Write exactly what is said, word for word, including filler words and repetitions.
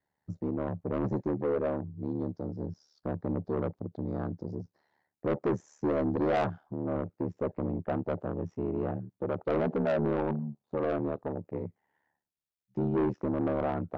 Sí, no, pero en ese tiempo yo era un niño, entonces como que no tuve la oportunidad. Entonces creo que si vendría un artista que me encanta, tal vez sí iría, pero actualmente no he venido uno, solo he venido como que D Js que no me agradan